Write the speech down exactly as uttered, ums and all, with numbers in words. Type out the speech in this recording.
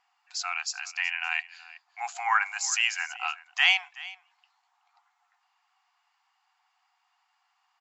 Minnesota as Dane and I move forward in this season. Uh, Dane,